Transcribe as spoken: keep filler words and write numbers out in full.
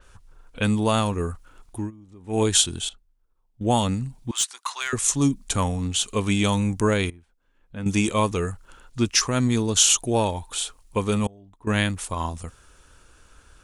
and louder grew the voices. One was the clear flute tones of a young brave, and the other the tremulous squawks of an old grandfather.